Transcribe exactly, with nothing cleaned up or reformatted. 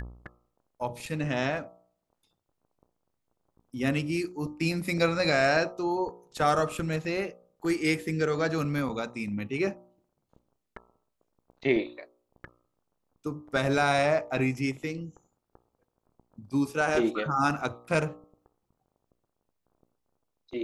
Option है, यानी कि वो तीन सिंगर ने गाया है तो चार ऑप्शन में से कोई एक सिंगर होगा जो उनमें होगा तीन में, ठीक है? ठीक है। तो पहला है अरिजीत सिंह, दूसरा है फरहान अख्तर,